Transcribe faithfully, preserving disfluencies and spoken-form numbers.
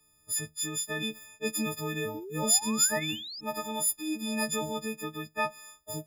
設置をしたり、駅のトイレを様式にしたり、またはスピーディーな情報提供といった